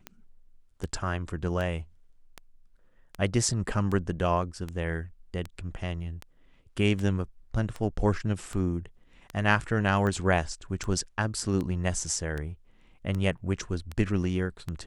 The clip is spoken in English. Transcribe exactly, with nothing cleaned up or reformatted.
the time for delay. I disencumbered the dogs of their dead companion, gave them a plentiful portion of food, and after an hour's rest, which was absolutely necessary, and yet which was bitterly irksome